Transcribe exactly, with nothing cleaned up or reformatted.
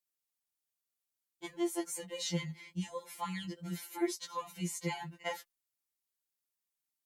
In this exhibition, you will find the first coffee stamp ever.